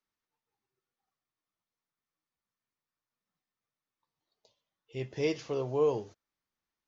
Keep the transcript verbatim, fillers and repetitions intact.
He paid for the wool.